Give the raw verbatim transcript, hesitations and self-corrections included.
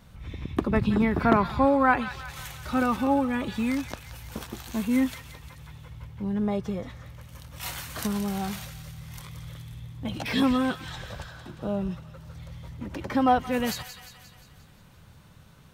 Go back in here, cut a hole right, cut a hole right here, right here. I'm gonna make it come up, make it come up, um, make it come up through this.